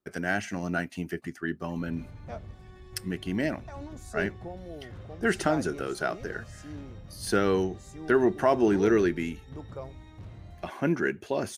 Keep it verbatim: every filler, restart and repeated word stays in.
at the National in nineteen fifty-three Bowman Mickey Mantle, right? There's tons of those out there. So there will probably literally be a hundred plus